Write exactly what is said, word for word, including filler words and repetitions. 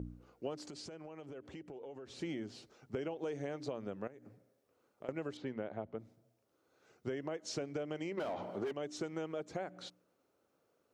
wants to send one of their people overseas, they don't lay hands on them, right? I've never seen that happen. They might send them an email. They might send them a text.